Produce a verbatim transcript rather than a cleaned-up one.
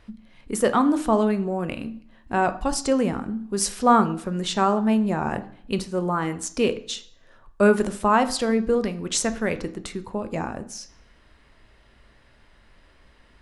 is that on the following morning, uh, Postilion was flung from the Charlemagne yard into the Lion's Ditch, over the five-storey building which separated the two courtyards.